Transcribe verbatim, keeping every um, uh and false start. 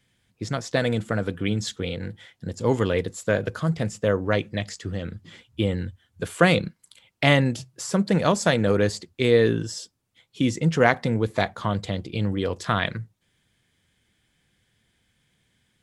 He's not standing in front of a green screen and it's overlaid. It's the, the content's there right next to him in the frame. And something else I noticed is he's interacting with that content in real time.